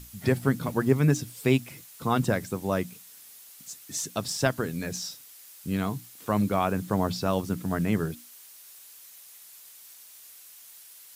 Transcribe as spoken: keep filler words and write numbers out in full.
different, we're given this fake context of like, of separateness, you know, from God and from ourselves and from our neighbors.